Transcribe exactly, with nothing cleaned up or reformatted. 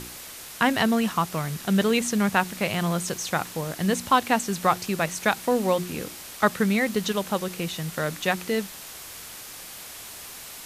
I'm Emily Hawthorne, a Middle East and North Africa analyst at Stratfor, and this podcast is brought to you by Stratfor Worldview, our premier digital publication for objective,